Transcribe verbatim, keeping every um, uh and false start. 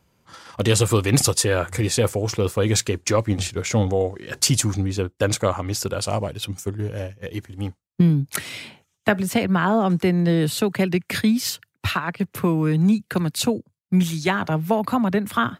Og det har så fået Venstre til at kritisere forslaget for ikke at skabe job i en situation, hvor ja, ti tusindvis af danskere har mistet deres arbejde som følge af, af epidemien. Mm. Der blev talt meget om den øh, såkaldte krigspakke på øh, ni komma to milliarder. Hvor kommer den fra?